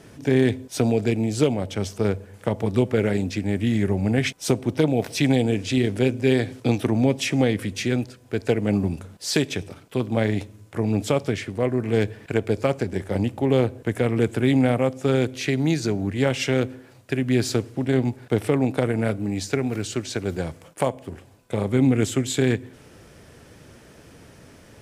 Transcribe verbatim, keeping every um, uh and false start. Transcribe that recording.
de să modernizăm această capodoperă a ingineriei românești, să putem obține energie verde într-un mod și mai eficient pe termen lung. Seceta, tot mai pronunțată și valurile repetate de caniculă pe care le trăim ne arată ce miză uriașă trebuie să punem pe felul în care ne administrăm resursele de apă. Faptul că avem resurse